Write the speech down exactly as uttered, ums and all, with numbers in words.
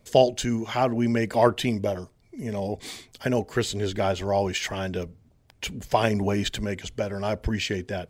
fault to how do we make our team better. You know, I know Chris and his guys are always trying to, to find ways to make us better, and I appreciate that.